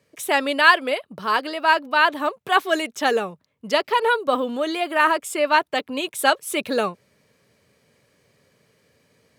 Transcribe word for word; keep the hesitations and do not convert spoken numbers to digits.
सेमिनारमे भाग लेबाक बाद हम प्रफुल्लित छलहुँ जखन हम बहुमूल्य ग्राहक सेवा तकनीक सब सिखलहुँ।